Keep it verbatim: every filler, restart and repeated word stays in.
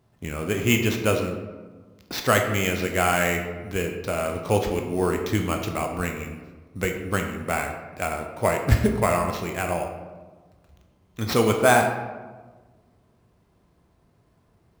You know, that he just doesn't strike me as a guy that uh, the Colts would worry too much about bringing bringing back, uh, quite quite honestly, at all. And so with that,